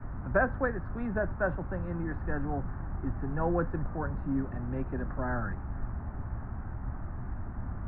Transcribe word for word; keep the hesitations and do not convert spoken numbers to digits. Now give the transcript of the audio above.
The best way to squeeze that special thing into your schedule is to know what's important to you and make it a priority.